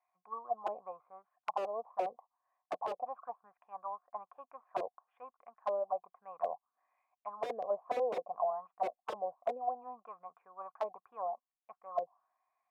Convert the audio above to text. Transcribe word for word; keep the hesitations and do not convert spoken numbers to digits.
blue and white vases, a bottle of scent, a packet of Christmas candles, and a cake of silk, shaped and colored like a tomato, and one that was so like an orange that almost anyone you had given it to would have tried to peel it if they liked.